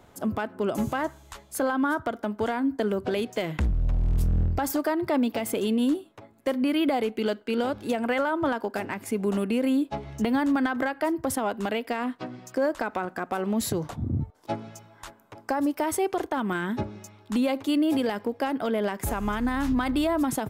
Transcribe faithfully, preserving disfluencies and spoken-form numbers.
empat puluh empat selama pertempuran Teluk Leyte. Pasukan kamikaze ini terdiri dari pilot-pilot yang rela melakukan aksi bunuh diri dengan menabrakkan pesawat mereka ke kapal-kapal musuh. Kamikaze pertama diyakini dilakukan oleh Laksamana Madya Masa